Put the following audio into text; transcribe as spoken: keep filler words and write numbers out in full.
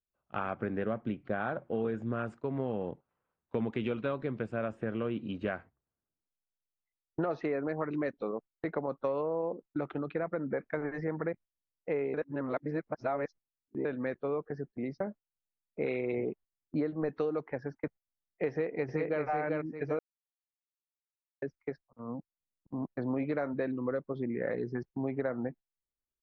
a aprender o aplicar, o es más como, como que yo tengo que empezar a hacerlo y, y ya. No, sí, es mejor el método. Y como todo lo que uno quiere aprender, casi siempre eh, tenemos la principal clave del método que se utiliza. eh, y el método lo que hace es que ese, ese gran, esa es que es, mm, es muy grande, el número de posibilidades es muy grande.